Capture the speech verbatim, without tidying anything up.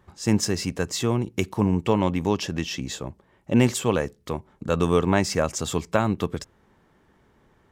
senza esitazioni e con un tono di voce deciso. È nel suo letto, da dove ormai si alza soltanto per